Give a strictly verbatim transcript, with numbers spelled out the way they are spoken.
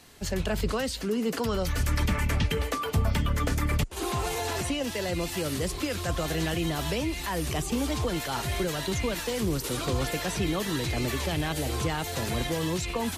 El tráfico es fluido y cómodo. Siente la emoción, despierta tu adrenalina, ven al Casino de Cuenca. Prueba tu suerte en nuestros juegos de casino, ruleta americana, blackjack, power bonus, con